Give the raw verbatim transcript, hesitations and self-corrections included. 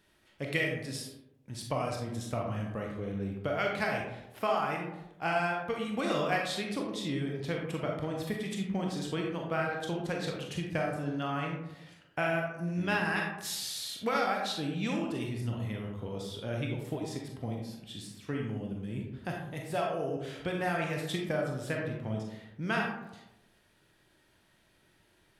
Again, just inspires me to start my own breakaway league. But okay, fine. Uh, but we will actually talk to you in terms talk about points. fifty-two points this week, not bad at all. Takes you up to two thousand nine. Uh, Matt, well, actually, Yordi, who's not here, of course, uh, he got forty-six points, which is three more than me. Is that all? But now he has two thousand seventy points. Matt,